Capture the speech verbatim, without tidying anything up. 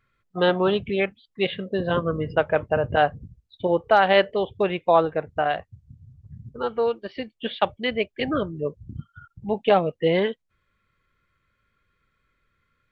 Memory create creation तो इंसान हमेशा करता रहता है। सोता है तो उसको रिकॉल करता है है ना। तो जैसे जो सपने देखते हैं ना हम लोग, वो क्या होते हैं?